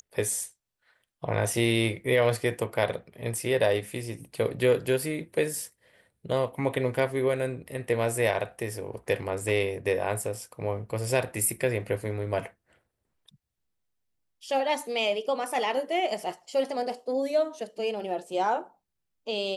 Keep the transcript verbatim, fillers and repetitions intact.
pues aún así, digamos que tocar en sí era difícil. Yo, yo, yo sí, pues, no, como que nunca fui bueno en, en temas de artes o temas de, de danzas, como en cosas artísticas siempre fui muy malo. Yo ahora me dedico más al arte, o sea, yo en este momento estudio, yo estoy en la universidad,